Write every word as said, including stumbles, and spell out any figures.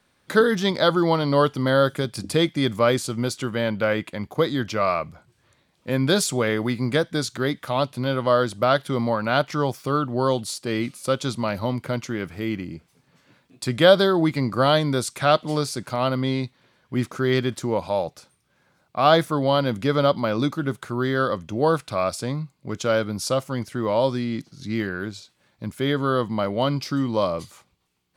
encouraging everyone in North America to take the advice of Mister Van Dyke and quit your job. In this way, we can get this great continent of ours back to a more natural third world state, such as my home country of Haiti. Together, we can grind this capitalist economy we've created to a halt. I, for one, have given up my lucrative career of dwarf tossing, which I have been suffering through all these years, in favor of my one true love.